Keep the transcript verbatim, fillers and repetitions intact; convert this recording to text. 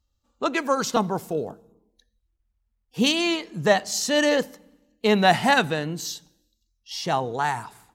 Look at verse number four. He that sitteth in the heavens shall laugh.